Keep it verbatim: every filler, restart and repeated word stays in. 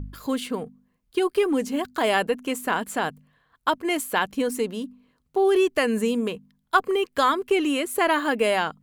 خوش ہوں کیونکہ مجھے قیادت کے ساتھ ساتھ اپنے ساتھیوں سے بھی پوری تنظیم میں اپنے کام کے لیے سراہا گیا۔